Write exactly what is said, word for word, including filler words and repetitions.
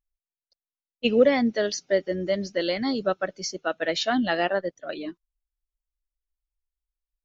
Figura entre els pretendents d'Helena i va participar per això en la guerra de Troia.